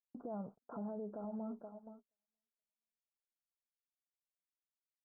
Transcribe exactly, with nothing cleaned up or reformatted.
这样淘汰率高吗？高吗？